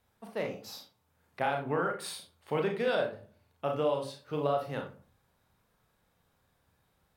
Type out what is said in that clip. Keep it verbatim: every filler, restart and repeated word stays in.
things. God works for the good of those who love him.